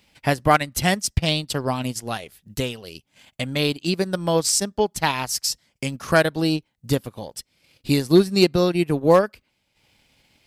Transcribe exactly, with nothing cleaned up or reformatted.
has brought intense pain to Ronnie's life daily and made even the most simple tasks incredibly difficult. He is losing the ability to work